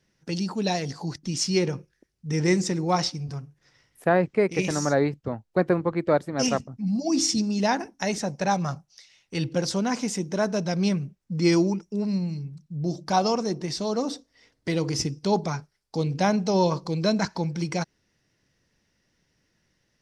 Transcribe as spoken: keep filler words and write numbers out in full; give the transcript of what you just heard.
película El Justiciero de Denzel Washington. ¿Sabes qué? Que ese no me la Es, he visto. Cuéntame un poquito a ver si me es atrapa. muy similar a esa trama. El personaje se trata también de un, un buscador de tesoros, pero que se topa con tantos, con tantas complicaciones